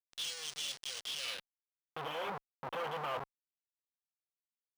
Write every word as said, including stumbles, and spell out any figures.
Today, I'm talking about